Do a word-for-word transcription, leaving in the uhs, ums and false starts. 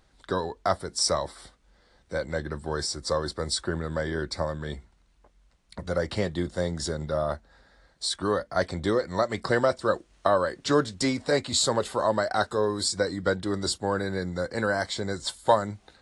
go F itself. That negative voice that's always been screaming in my ear telling me that I can't do things and uh, screw it. I can do it and let me clear my throat. All right. Georgia D, thank you so much for all my echoes that you've been doing this morning and the interaction. It's fun.